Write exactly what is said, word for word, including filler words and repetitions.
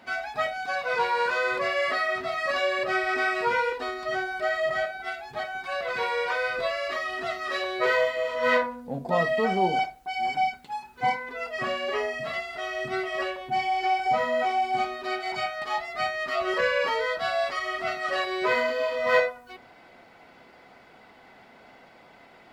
On croise toujours.